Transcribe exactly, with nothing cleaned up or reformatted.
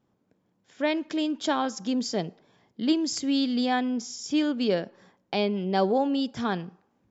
Franklin Charles Gimson Lim Swee Lian Sylvia and Naomi Tan